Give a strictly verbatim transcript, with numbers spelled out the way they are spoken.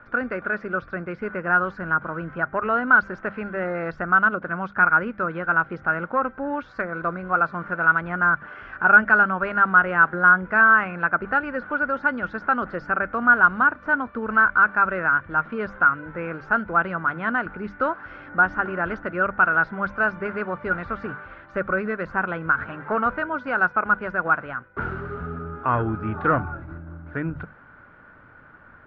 treinta y tres y los treinta y siete grados en la provincia. Por lo demás, este fin de semana lo tenemos cargadito. Llega la fiesta del Corpus, el domingo a las once de la mañana arranca la novena Marea Blanca en la capital y después de dos años, esta noche se retoma la marcha nocturna a Cabrera. La fiesta del santuario mañana, el Cristo, va a salir al exterior para las muestras de devoción. Eso sí, se prohíbe besar la imagen. Conocemos ya las farmacias de guardia. Auditron, centro